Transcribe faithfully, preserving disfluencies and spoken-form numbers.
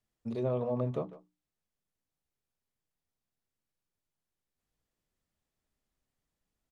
Andrés, en algún momento.